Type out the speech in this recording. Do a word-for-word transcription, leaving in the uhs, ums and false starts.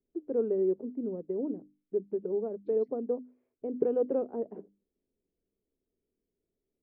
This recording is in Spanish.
pero le dio continuidad de una, empezó a jugar, pero cuando entró el otro, a,